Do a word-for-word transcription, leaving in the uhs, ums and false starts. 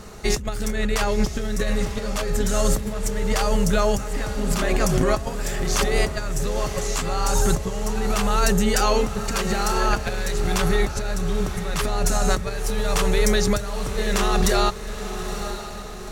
Ich mache mir die Augen schön, denn ich gehe heute raus und mach mir die Augen blau. Muss Make-up, Bro. Ich stehe ja so auf schwarz, beton lieber mal die Augen. Ja, ich bin noch viel gescheit und du bist mein Vater, dann weißt du ja, von wem ich mein Aussehen hab, ja.